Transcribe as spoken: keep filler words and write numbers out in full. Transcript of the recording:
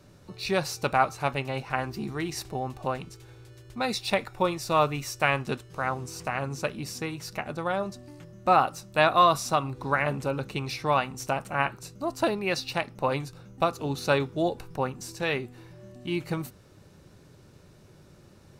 just about having a handy respawn point. Most checkpoints are the standard brown stands that you see scattered around, but there are some grander looking shrines that act not only as checkpoints, but also warp points too. You can